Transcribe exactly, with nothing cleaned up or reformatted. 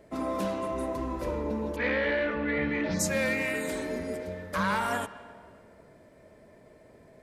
They're really saying